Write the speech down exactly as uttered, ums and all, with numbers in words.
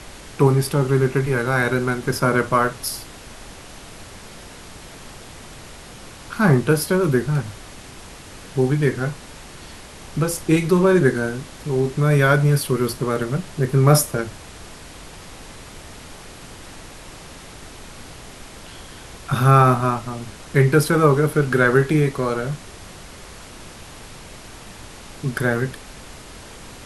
Tony Stark related ही आएगा, iron man के सारे पार्ट्स। हाँ इंटरस्टेलर देखा है, वो भी देखा है, बस एक दो बार ही देखा है, तो उतना याद नहीं है स्टोरी उसके बारे में, लेकिन मस्त है। हाँ हाँ हाँ, इंटरस्टेलर हो गया, फिर ग्रेविटी एक और है। ग्रेविटी